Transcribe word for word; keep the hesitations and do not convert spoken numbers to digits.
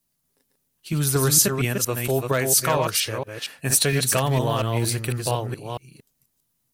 He was the recipient of a Fulbright Scholarship and studied gamelan music in Bali.